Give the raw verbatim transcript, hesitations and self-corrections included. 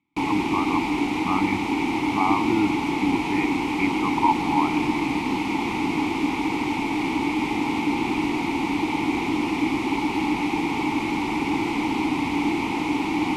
omfatter mange farvede U S A-efterkommere.